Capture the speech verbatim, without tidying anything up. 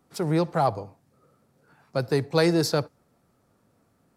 It's a real problem. But they play this up